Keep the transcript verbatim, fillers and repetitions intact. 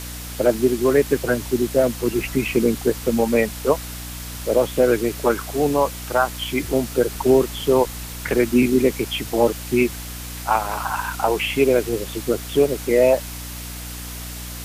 tra virgolette tranquillità un po' difficile in questo momento, però serve che qualcuno tracci un percorso credibile che ci porti a, a uscire da questa situazione che è